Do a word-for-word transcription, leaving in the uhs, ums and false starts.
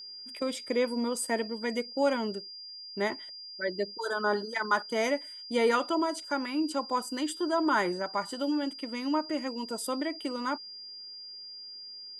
que eu escrevo, o meu cérebro vai decorando, né? Vai decorando ali a matéria, e aí automaticamente eu posso nem estudar mais. A partir do momento que vem uma pergunta sobre aquilo na